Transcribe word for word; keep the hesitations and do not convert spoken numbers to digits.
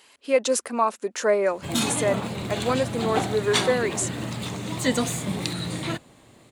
He had just come off the trail, he said, at one of the North River ferries.